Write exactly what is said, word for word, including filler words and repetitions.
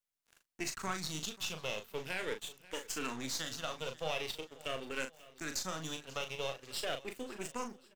this crazy Egyptian man from Harrods not too long. He says, you know, I'm going to buy this football club, I'm going to going to turn you into Man United of the South. We thought he was bonkers.